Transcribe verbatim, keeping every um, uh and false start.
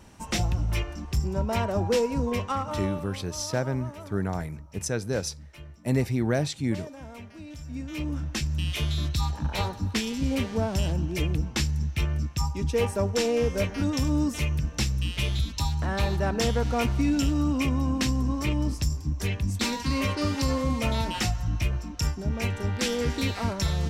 No matter where you are. To verses seven through nine. It says this, and if he rescued you, I feel running. You chase away the blues, and I'm never confused. Sweet little woman, no matter where you are.